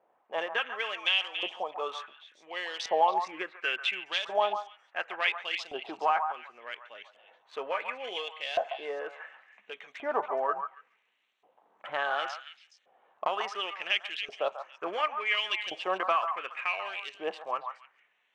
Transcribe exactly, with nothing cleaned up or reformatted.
And it doesn't really matter which one goes where, so long as you get the two red ones at the right place and the two black ones in the right place. So what you will look at is the computer board has all these little connectors and stuff. The one we are only concerned about for the power is this one.